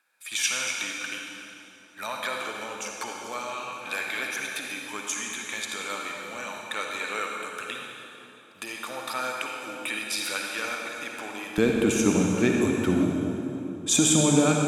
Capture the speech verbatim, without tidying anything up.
Fichage des prix. L'encadrement du pourboire, la gratuité des produits de quinze dollars et moins en cas d'erreur de prix, des contraintes au crédit variable et pour les dettes sur un prêt auto, ce sont là